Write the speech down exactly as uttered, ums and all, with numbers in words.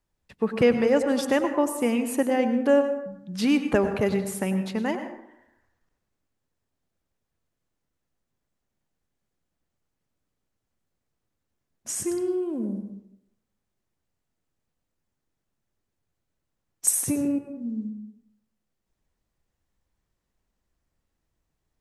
Porque mesmo a gente tendo consciência, ele ainda dita o que a gente sente, né? Sim, sim.